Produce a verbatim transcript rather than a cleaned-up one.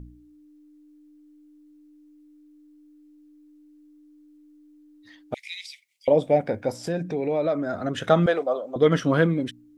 خلاص بقى ك- كسلت واللي هو لا، ما- انا مش هكمل، الموضوع مش مهم، مش